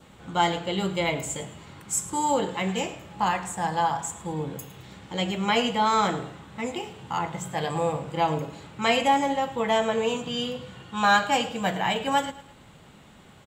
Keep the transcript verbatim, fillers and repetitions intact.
బాలికలు girls. School అంటే పాఠశాల స్కూల్. అలాగే మైదాన్ అంటే ఆట స్థలము గ్రౌండ్. మైదానంలో కూడా మనం ఏంటి మాకి ఐక్యమాత్ర ఐక్యమాత్ర